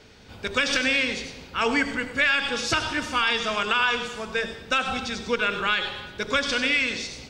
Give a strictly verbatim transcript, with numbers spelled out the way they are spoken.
The question is, are we prepared to sacrifice our lives for the, that which is good and right? The question is,